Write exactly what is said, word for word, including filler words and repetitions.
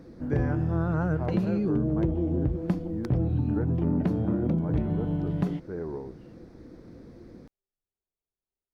Behind you.